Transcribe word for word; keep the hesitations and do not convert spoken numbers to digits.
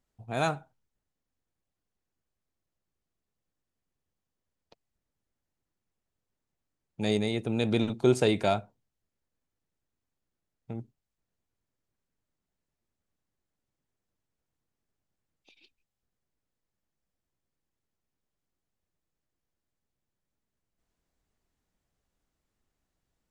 है ना। नहीं नहीं, ये तुमने बिल्कुल सही कहा। हम्म,